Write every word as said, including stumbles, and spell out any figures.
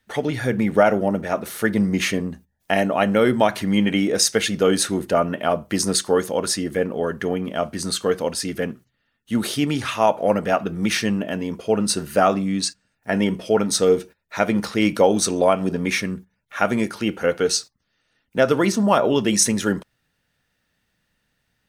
probably heard me rattle on about the friggin' mission. And I know my community, especially those who have done our Business Growth Odyssey event or are doing our Business Growth Odyssey event, you'll hear me harp on about the mission and the importance of values and the importance of having clear goals aligned with a mission, having a clear purpose. Now, the reason why all of these things are important